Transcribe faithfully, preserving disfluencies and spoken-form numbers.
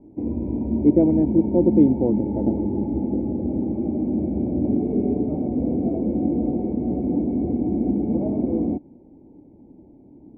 এটা মানে আসলে কতটা ইম্পর্টেন্ট ডাটা মাইনিং।